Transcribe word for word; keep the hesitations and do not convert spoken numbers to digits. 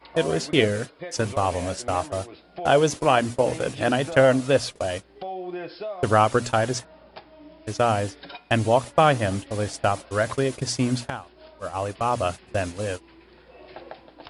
It was here, said Baba Mustafa. I was blindfolded, and I turned this way. The robber tied his, his eyes and walked by him till they stopped directly at Kasim's house, where Ali Baba then lived.